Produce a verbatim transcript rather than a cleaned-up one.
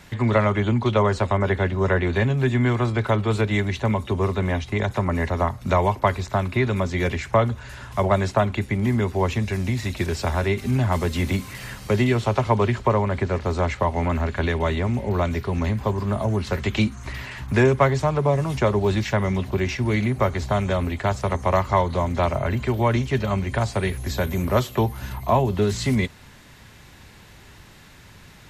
کوم ګران اوریدونکو د وایس اف امریکا ډیو رادیو د نن د جمعې ورځ د کال دوه زره یوویشتم اکتوبر د میاشتې اتمه نیټه ده. دا وخت پاکستان کې د مازیګر شپږ، افغانستان کې پنځه نیمه، په واشنگټن ډي سي کې د سهارې نه بجې دي. په دې یو ساعته خبري خبرونه کې درته ځا شپږمن هرکلی وایم او وړاندې کوم مهم خبرونه. اول سرټکی د پاکستان د بهرنیو چارو وزیر شاه محمود قریشي ویلي پاکستان د امریکا سره پراخه او دوامدار اړیکې غواړي چې د امریکا سره اقتصادي مرستو او د سیمې